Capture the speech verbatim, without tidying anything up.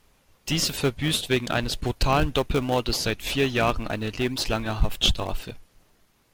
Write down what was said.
Diese verbüßt wegen eines brutalen Doppelmordes seit vier Jahren eine lebenslange Haftstrafe.